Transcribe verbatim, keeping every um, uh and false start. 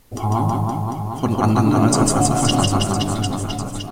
Voneinander als als Wasser verstanden.